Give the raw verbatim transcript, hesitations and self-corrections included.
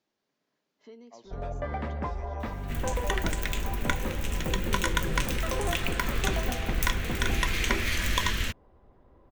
Phoenix Runs.